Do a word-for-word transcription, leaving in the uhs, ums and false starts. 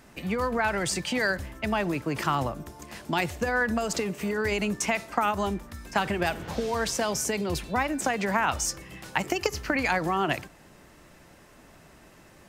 Your router is secure in my weekly column. My third most infuriating tech problem, talking about poor cell signals right inside your house. I think it's pretty ironic.